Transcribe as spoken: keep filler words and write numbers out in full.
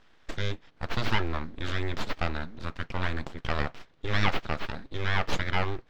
Okej? A co ze mną, jeżeli nie przestanę za te kolejne kilka lat? I moja strata, i moja przegrana,